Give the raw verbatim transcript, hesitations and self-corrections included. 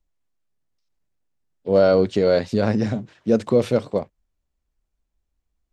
Ouais, ok, ouais. Il y a, il y a, il y a de quoi faire, quoi.